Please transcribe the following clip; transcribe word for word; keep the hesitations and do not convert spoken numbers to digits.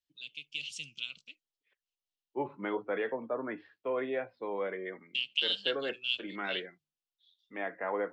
la que quieras centrarte? Uf, me gustaría contar una historia sobre um, tercero de primaria. Me acabo de